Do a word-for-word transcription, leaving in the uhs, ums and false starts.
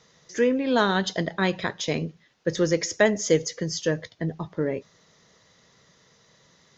Extremely large and eye-catching, but was expensive to construct and operate.